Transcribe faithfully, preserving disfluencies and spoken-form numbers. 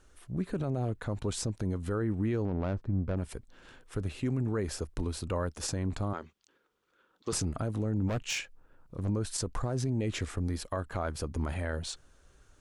we could now accomplish something of very real and lasting benefit for the human race of Pellucidar at the same time. Listen, I've learned much of a most surprising nature from these archives of the Mahars.